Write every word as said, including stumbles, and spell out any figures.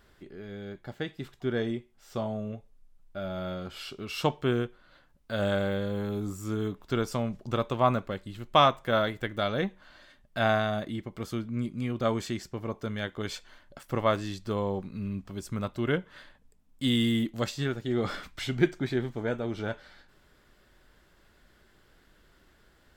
Yy, kafejki, w której są e, shopy, e, z, które są odratowane po jakichś wypadkach i tak dalej. E, I po prostu nie, nie udało się ich z powrotem jakoś wprowadzić do, m, powiedzmy, natury. I właściciel takiego przybytku się wypowiadał, że